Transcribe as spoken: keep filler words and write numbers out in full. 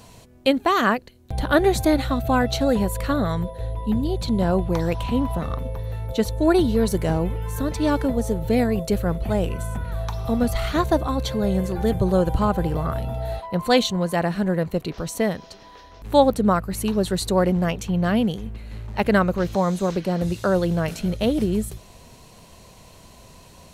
In fact, to understand how far Chile has come, you need to know where it came from. Just forty years ago, Santiago was a very different place. Almost half of all Chileans lived below the poverty line. Inflation was at one hundred fifty percent. Full democracy was restored in nineteen ninety. Economic reforms were begun in the early nineteen eighties,